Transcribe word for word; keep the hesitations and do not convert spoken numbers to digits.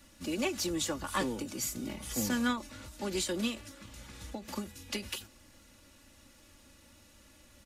っていうね事務所があってですね、そのオーディションに送ってきて。